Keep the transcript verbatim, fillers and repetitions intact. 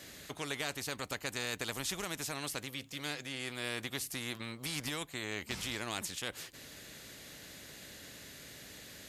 collegati, sempre attaccati ai telefoni, sicuramente saranno stati vittime di, di questi video che, che girano, anzi c'è